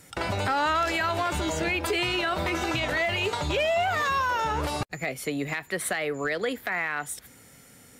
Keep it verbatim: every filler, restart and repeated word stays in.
Oh, y'all want some sweet tea? Y'all fixing to get ready? Yeah! Okay, so you have to say really fast.